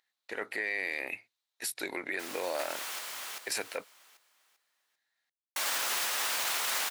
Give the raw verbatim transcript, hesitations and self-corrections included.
Creo que estoy volviendo a esa etapa.